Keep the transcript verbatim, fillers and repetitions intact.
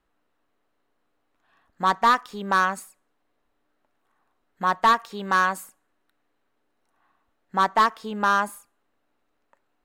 また来ます。また来ます。また来ます。